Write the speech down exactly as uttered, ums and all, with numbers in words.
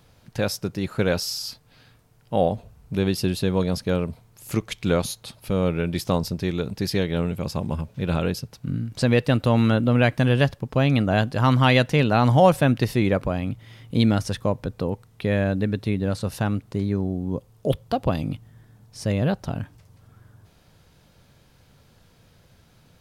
testet i Jerez, ja, det visade sig vara ganska fruktlöst för distansen till, till segrar, ungefär samma i det här racet. Mm. Sen vet jag inte om de räknade rätt på poängen där. Han hajar till. Han har femtiofyra poäng i mästerskapet och eh, det betyder alltså femtioåtta poäng. Säger jag rätt här?